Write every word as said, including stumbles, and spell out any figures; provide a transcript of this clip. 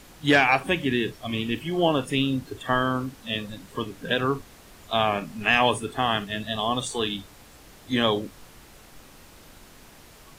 Yeah, I think it is. I mean, if you want a team to turn and, and for the better, uh, now is the time. And, and honestly, you know,